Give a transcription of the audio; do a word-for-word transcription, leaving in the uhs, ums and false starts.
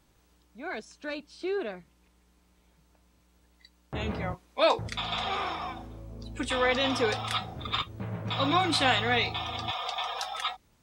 You're a straight shooter. Thank you. Whoa! Just put you right into it. Oh, moonshine, right.